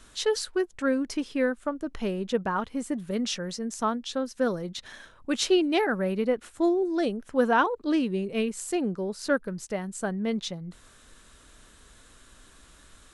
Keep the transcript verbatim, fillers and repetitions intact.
Just withdrew to hear from the page about his adventures in Sancho's village, which he narrated at full length without leaving a single circumstance unmentioned.